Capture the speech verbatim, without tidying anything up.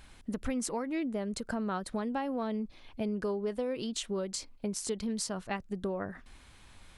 The prince ordered them to come out one by one and go whither each would, and stood himself at the door.